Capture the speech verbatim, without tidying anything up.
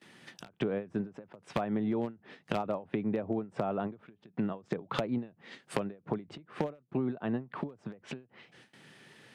Aktuell sind es etwa zwei Millionen, gerade auch wegen der hohen Zahl an Geflüchteten aus der Ukraine. Von der Politik fordert Brühl einen Kurswechsel.